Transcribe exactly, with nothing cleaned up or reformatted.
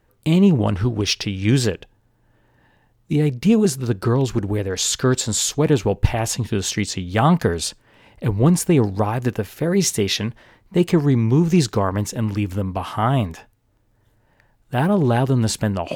anyone who wished to use it. The idea was that the girls would wear their skirts and sweaters while passing through the streets of Yonkers, and once they arrived at the ferry station, they could remove these garments and leave them behind. That allowed them to spend the